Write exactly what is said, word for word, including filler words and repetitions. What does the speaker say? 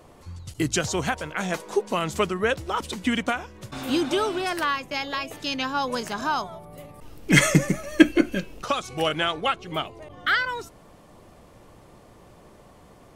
It just so happened I have coupons for the Red Lobster, cutie pie. You do realize that light-skinned hoe is a hoe. Cuss, boy, now watch your mouth. I don't...